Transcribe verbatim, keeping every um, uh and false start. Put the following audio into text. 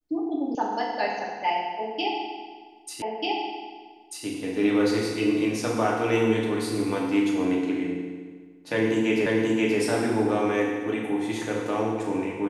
संपर्क कर सकता है। ओके ठी ओके। ठीक है, तेरी बस इस इन इन सब बातों ने ही मुझे थोड़ी-सी हिम्मत दी छोड़ने के लिए। चल ठीक है चल ठीक है, जैसा भी होगा मैं पूरी कोशिश करता हूँ छोड़ने की।